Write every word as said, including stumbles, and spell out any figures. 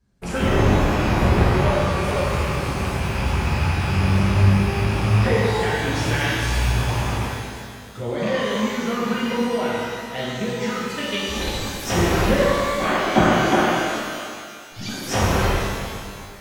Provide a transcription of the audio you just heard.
Go ahead and use our Rainbow One and get your ticket.